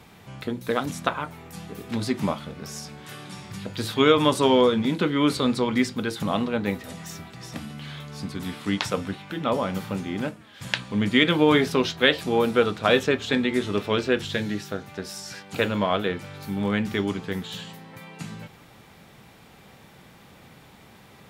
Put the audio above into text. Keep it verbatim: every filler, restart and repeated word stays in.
Ich könnte den ganzen Tag Musik machen. Das, ich habe das früher immer so in Interviews und so, liest man das von anderen und denkt, ja, das sind, das sind, das sind so die Freaks, aber ich bin auch einer von denen. Und mit jedem, wo ich so spreche, wo entweder teilselbstständig ist oder voll selbstständig ist, das kennen wir alle. Das sind Momente, wo du denkst,